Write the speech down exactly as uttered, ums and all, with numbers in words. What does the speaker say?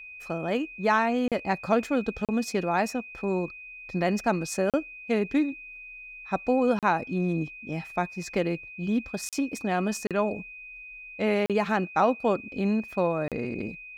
Frederik. Jeg er Cultural Diplomacy Advisor på den danske ambassade her i byen. Har boet her i, ja faktisk er det lige præcis nærmest et år. Jeg har en baggrund inden for